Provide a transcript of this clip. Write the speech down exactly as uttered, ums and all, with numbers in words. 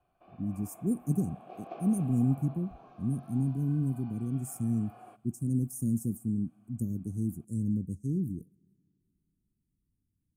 You just, again, I'm not blaming people. I'm not, I'm not blaming everybody. I'm just saying we're trying to make sense of human dog behavior, animal behavior.